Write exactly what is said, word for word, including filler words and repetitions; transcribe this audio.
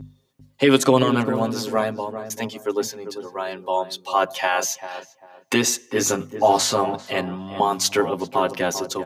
Hey, what's going on, everyone? This is Ryan Balms. Thank you for listening to the Ryan Balms podcast. This is an awesome and monster of a podcast. It's over